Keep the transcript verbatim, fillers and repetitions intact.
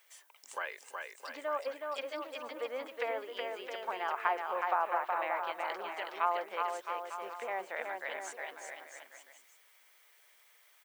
Right, right, right. You know, right, it, right. It's, it's, it's, it is fairly easy to point out high-profile Black Americans, at least in politics, whose parents are immigrants.